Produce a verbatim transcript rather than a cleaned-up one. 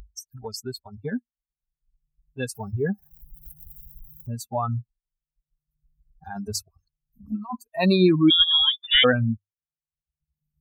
was this one here, this one here, this one, and this one. Not any different